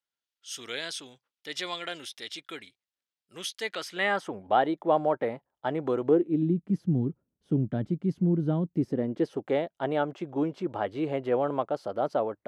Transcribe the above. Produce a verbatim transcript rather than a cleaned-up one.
सुरय आसूं, तेचे वांगडा नुस्त्याची कडी. नुस्तें कसलेंय आसूं बारीक वा मोटें, आनी बरबर इल्ली किसमूर, सुंगटांची किसमूर जावं तिसऱ्यांचें सुकें आनी आमची गोंयची भाजी हें जेवण म्हाका सदांच आवडटा.